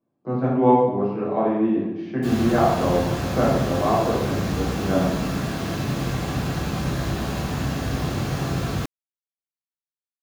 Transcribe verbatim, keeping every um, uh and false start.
哥森多湖是奥地利施蒂利亚州塞尔德巴赫县的一个市镇。